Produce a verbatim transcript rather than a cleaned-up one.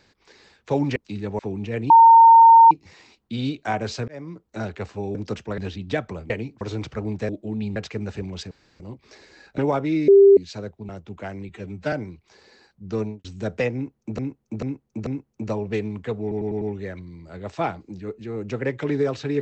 Fou un geni, llavors fou un geni, i ara sabem eh, que fou tots ple desitjable. Geni, llavors ens pregunteu un invents que hem de fer amb la seva, no? El meu avi s'ha de continuar tocant i cantant. Doncs depèn de, de, de, del vent que vulguem agafar. Jo, jo, jo crec que l'ideal seria